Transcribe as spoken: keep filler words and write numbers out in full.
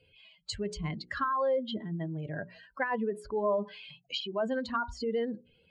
to attend college and then later graduate school. She wasn't a top student.